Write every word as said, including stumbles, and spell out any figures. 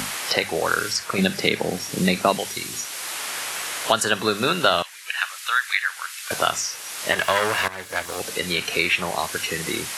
take orders, clean up tables, and make bubble teas. Once in a blue moon, though, we would have a third waiter working with us, and oh, how I reveled in the occasional opportunity